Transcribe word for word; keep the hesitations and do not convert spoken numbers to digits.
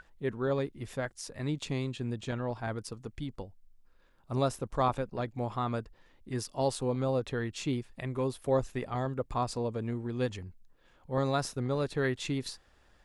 it rarely effects any change in the general habits of the people, unless the prophet, like Muhammad, is also a military chief and goes forth the armed apostle of a new religion, or unless the military chiefs